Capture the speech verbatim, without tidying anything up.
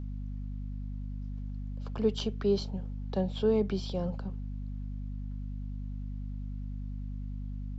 включи песню танцуй обезьянка